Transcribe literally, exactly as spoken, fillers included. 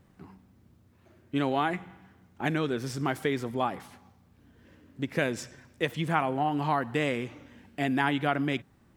You know why? I know this. This is my phase of life. Because if you've had a long, hard day and now you got to make